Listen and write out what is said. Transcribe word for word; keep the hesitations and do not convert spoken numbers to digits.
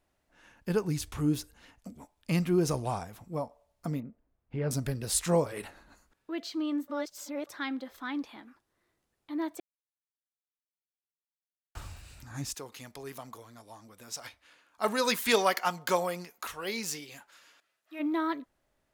It at least proves Andrew is alive. Well, I mean, he hasn't been destroyed. Which means it's time to find him. And that's it. I still can't believe I'm going along with this. I, I really feel like I'm going crazy. You're not